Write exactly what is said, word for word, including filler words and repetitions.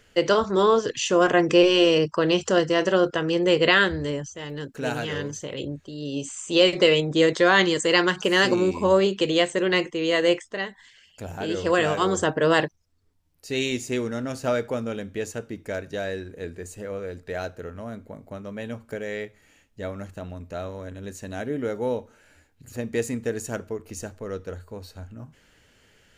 De todos modos, yo arranqué con esto de teatro también de grande, o sea, no tenía, no Claro, sé, veintisiete, veintiocho años, era más que nada como un sí, hobby, quería hacer una actividad extra y dije, claro, bueno, vamos claro. a probar. Sí, sí, uno no sabe cuándo le empieza a picar ya el, el deseo del teatro, ¿no? En cu- cuando menos cree, ya uno está montado en el escenario y luego se empieza a interesar por quizás por otras cosas, ¿no?